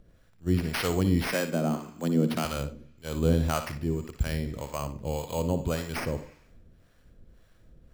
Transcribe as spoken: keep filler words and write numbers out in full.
reasoning. So when you said that um, when you were trying to you know, learn how to deal with the pain of um, or, or not blame yourself,